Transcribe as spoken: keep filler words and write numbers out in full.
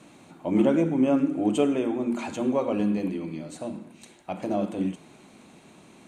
엄밀하게 보면 오 절 내용은 가정과 관련된 내용이어서 앞에 나왔던